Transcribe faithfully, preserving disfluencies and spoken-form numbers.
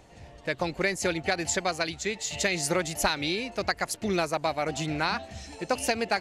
Te konkurencje, olimpiady trzeba zaliczyć, część z rodzicami, to taka wspólna zabawa rodzinna. To chcemy tak